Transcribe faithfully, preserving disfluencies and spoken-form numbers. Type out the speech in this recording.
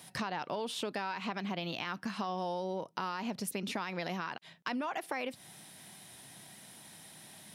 cut out all sugar. I haven't had any alcohol. I have just been trying really hard. I'm not afraid of